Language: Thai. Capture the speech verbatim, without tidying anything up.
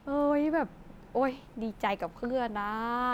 เอ้ยแบบโอ้ยดีใจกับเพื่อนนะ